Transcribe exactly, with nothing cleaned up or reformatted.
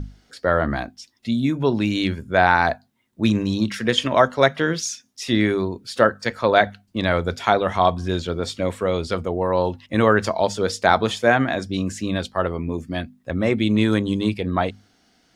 experiments. Do you believe that we need traditional art collectors to start to collect, you know, the Tyler Hobbses or the Snowfros of the world in order to also establish them as being seen as part of a movement that may be new and unique and might